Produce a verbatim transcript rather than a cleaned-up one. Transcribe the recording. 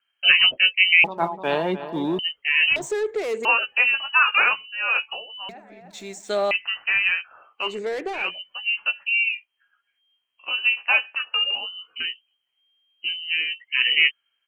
Café e tudo. Com certeza. De só de verdade.